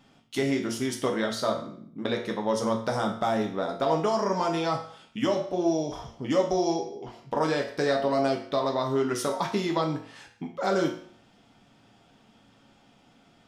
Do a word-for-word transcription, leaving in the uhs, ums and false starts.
kehityshistoriassa melkeinpä voi sanoa tähän päivään. Täällä on Dormania, Jobu, Jobu-projekteja tuolla näyttää olevan hyllyssä, aivan älyt